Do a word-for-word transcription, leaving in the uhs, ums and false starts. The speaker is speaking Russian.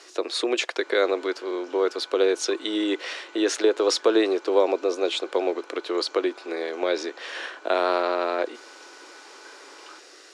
там сумочка такая, она будет, бывает, воспаляется. И если это воспаление, то вам однозначно помогут противовоспалительные мази.